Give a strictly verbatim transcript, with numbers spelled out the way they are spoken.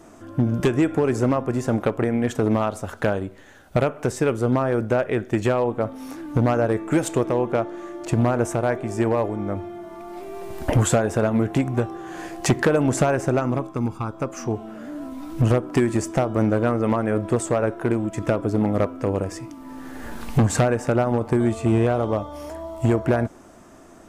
د دې پورې زما په جسم کپړې هم نشته، زما هر څه ښکاري. رب ته صرف زما یو دا التجا وکړه، زما دا ریکویسټ ورته وکړه چې ما له سره کې زه واغوندم. موسی علیه السلام وایي ټیک ده. چې کله موسی علیه السلام رب ته مخاطب شو، رب ته وایي چې ستا بندګان زما نه یو دوه سواله کړي وو چې دا به زموږ رب ته ورسي. موسی علیه السلام ورته وایي چې یا ربه یو پلان